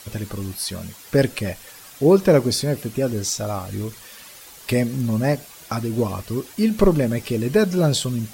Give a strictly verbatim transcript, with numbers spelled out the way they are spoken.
le produzioni, perché oltre alla questione effettiva del salario che non è adeguato, il problema è che le deadline sono